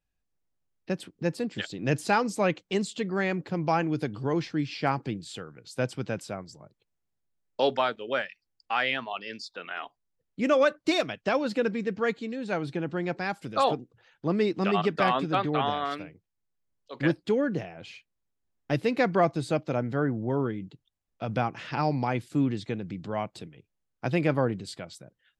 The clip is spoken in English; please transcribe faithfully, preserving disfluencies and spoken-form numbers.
That's that's interesting. Yeah. That sounds like Instagram combined with a grocery shopping service. That's what that sounds like. Oh, by the way, I am on Insta now. You know what? Damn it. That was going to be the breaking news I was going to bring up after this. Oh. But let me let dun, me get back dun, to the dun, DoorDash dun. thing. Okay. With DoorDash, I think I brought this up that I'm very worried about how my food is going to be brought to me. I think I've already discussed that.